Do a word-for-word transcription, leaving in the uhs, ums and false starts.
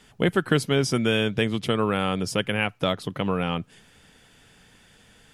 wait for Christmas, and then things will turn around. The second half ducks will come around.